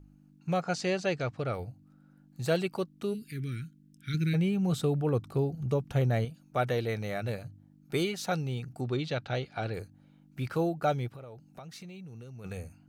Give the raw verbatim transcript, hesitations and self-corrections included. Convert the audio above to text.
माखासे जायगाफोराव, जल्लीकट्टू एबा हाग्रानि मोसौ बलदखौ दबथायनाय बादायलायनायानो बे साननि गुबै जाथाय आरो बिखौ गामिफोराव बांसिनै नुनो मोनो।